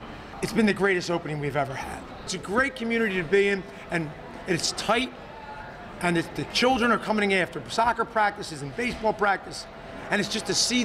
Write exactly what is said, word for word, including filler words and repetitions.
It's been the greatest opening we've ever had. It's a great community to be in, and it's tight, and it's, the children are coming after soccer practices and baseball practice, and it's just to see